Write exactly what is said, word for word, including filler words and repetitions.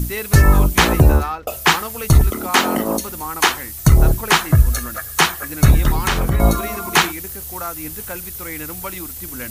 தேர்வில் தோல்வியடைந்ததால் மன உளைச்சலுக்கு ஆளான ஒன்பது மாணவர்கள் தற்கொலை செய்து கொண்டுள்ளனர். இதனிடையே மாணவர்கள் விபரீத முடிவை எடுக்கக்கூடாது என்று கல்வித்துறையினரும் வலியுறுத்தியுள்ளனர்.